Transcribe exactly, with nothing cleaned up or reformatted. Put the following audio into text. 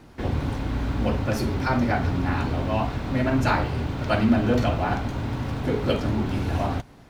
หมดประสิทธิภาพในการทำงานแล้วก็ไม่มั่นใจตอนนี้มันเริ่มแบบว่าเกือบเกือบจะหงุดหงิดแล้ว